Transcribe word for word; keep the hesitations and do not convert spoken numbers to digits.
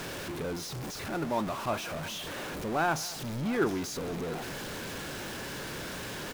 because it's kind of on the hush-hush. The last year we sold it,